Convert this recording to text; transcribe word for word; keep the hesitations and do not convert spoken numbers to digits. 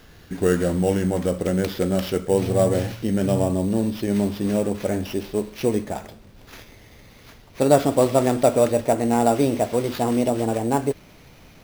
kojega molimo da prenese naše pozdrave imenovanom nunciju monsignoru Francisu Čulikaru. Srdačno pozdravljam također kardinala Vinka Puljića, umirovljenoga nadbiskupa